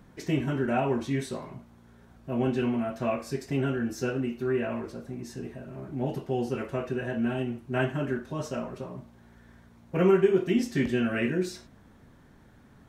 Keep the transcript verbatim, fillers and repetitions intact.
sixteen hundred hours use on them. Uh, one gentleman I talked, one thousand six hundred seventy-three hours, I think he said he had on it. Multiples that I've talked to that had nine, nine hundred plus hours on them. What I'm going to do with these two generators,